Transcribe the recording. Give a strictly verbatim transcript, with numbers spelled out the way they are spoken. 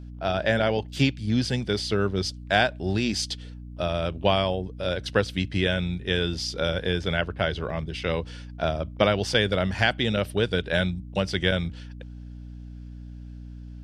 uh, and I will keep using this service at least uh, while uh, ExpressVPN is uh, is an advertiser on the show. Uh, but I will say that I'm happy enough with it, and once again,